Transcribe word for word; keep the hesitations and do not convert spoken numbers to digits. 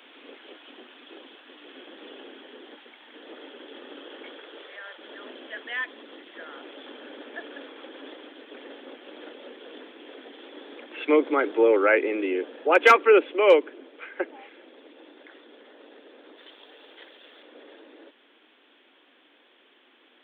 Yeah, don't get back to the shop. Smoke might blow right into you. Watch out for the smoke.